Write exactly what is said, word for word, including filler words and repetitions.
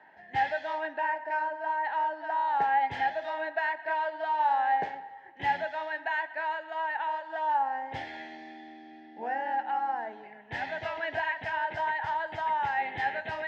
Never going back, I'll lie, I'll lie. Never going back, I'll lie. Never going back, I'll lie, I'll lie. Where are you? Never going back, I'll lie, I'll lie. Never going